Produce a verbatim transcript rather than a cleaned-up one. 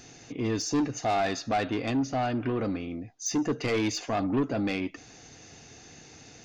is synthesized by the enzyme glutamine, synthetase from glutamate.